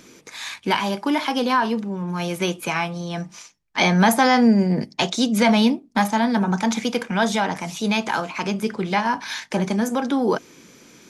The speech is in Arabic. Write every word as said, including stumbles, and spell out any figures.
لا، هي كل حاجة ليها عيوب ومميزات يعني. آه، مثلا اكيد زمان مثلا لما ما كانش فيه تكنولوجيا ولا كان فيه نت او الحاجات دي كلها، كانت الناس برضو